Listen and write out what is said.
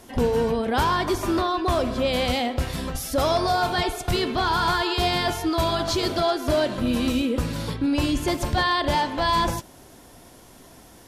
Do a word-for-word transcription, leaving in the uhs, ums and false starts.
Радісно моє, соловей співає з ночі до зорі, місяць перевес.